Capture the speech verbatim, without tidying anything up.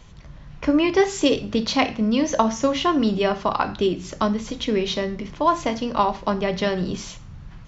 commuters said they check the news or social media for updates on the situation before setting off on their journeys